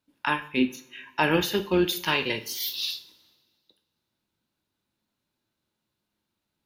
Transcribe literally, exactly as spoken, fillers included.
Aphids are also called stylets.